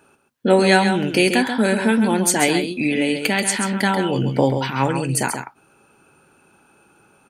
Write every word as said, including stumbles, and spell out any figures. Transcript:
老友唔記得去香港仔漁利街參加緩步跑練習